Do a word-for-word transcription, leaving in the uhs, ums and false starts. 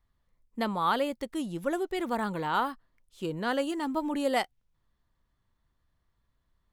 நம்ம ஆலயத்துக்கு இவ்வளவு பேர் வராங்களா, என்னாலயே நம்ப முடியல.